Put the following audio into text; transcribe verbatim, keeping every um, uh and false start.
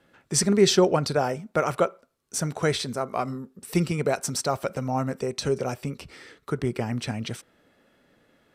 This is going to be a short one today, but I've got some questions. I'm, I'm thinking about some stuff at the moment there too that I think could be a game changer.